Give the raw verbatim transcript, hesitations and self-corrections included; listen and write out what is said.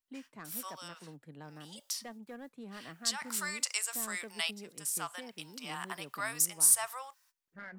เลีกทางให้กับนักลงทุนเหล่านั้นดังเจ้าหน้าที่ร้านอาหารที่นี้ Jackfruit is a fruit native to southern India and it grows in several